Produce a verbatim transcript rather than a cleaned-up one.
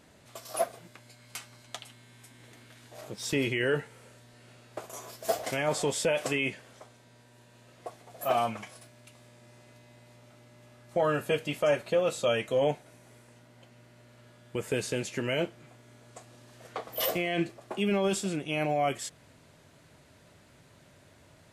Let's see here. And I also set the um, four hundred fifty-five kilocycle with this instrument. And even though this is an analog,